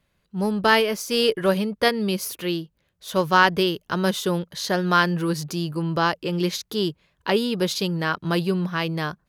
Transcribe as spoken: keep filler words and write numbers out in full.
ꯃꯨꯝꯕꯥꯏ ꯑꯁꯤ ꯔꯣꯍꯤꯟꯇꯟ ꯃꯤꯁꯇ꯭ꯔꯤ, ꯁꯣꯚꯥ ꯗꯦ ꯑꯃꯁꯨꯡ ꯁꯜꯃꯥꯟ ꯔꯨꯁꯗꯤꯒꯨꯝꯕ ꯏꯪꯂꯤꯁꯀꯤ ꯑꯏꯕꯁꯤꯡꯅ ꯃꯌꯨꯝ ꯍꯥꯏꯅ